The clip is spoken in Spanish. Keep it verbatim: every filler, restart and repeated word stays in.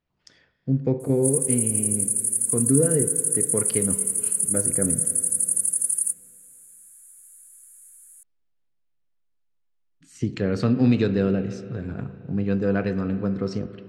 Un poco eh, con duda de, de por qué no, básicamente. Sí, claro, son un millón de dólares. O sea, un millón de dólares no lo encuentro siempre.